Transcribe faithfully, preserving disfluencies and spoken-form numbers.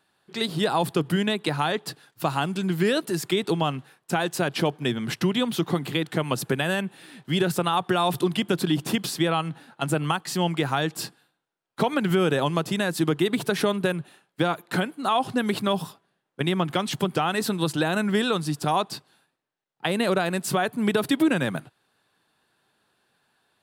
hier auf der Bühne Gehalt verhandeln wird. Es geht um einen Teilzeitjob neben dem Studium, so konkret können wir es benennen, wie das dann abläuft und gibt natürlich Tipps, wie er dann an sein Maximumgehalt kommen würde. Und Martina, jetzt übergebe ich das schon, denn wir könnten auch nämlich noch, wenn jemand ganz spontan ist und was lernen will und sich traut, eine oder einen zweiten mit auf die Bühne nehmen.